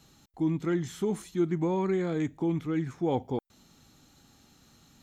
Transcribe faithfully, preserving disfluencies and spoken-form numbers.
Contra il soffio di Borea e contra il fuoco.